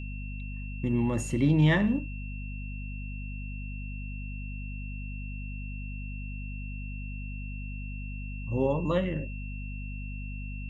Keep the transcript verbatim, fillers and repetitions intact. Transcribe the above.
من الممثلين يعني. هو والله